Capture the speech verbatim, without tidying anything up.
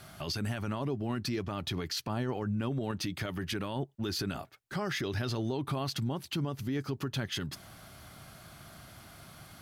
And have an auto warranty about to expire or no warranty coverage at all? Listen up. CarShield has a low-cost month-to-month vehicle protection plan.